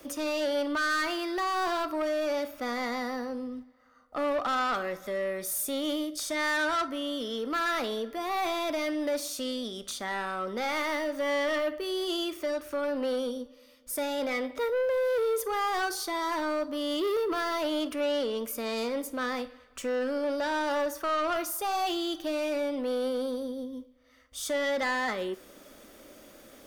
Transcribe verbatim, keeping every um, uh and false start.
contain my love with them. O Arthur's seat shall be my bed, and the sheet shall never be filled for me. Saint Anthony's well shall be my drink, since my true love's forsaken me. Should I